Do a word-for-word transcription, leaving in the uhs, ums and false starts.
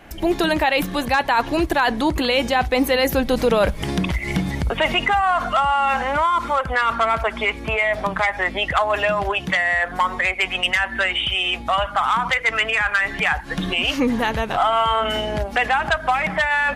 Punctul în care ai spus gata, acum traduc legea pe înțelesul tuturor. Să știi că uh, nu a fost neapărat o chestie în care să zic, aoleu, uite, m-am trezit dimineață și ăsta, asta este menirea mea în viață, știi? Da, da, da. Uh, pe de altă parte,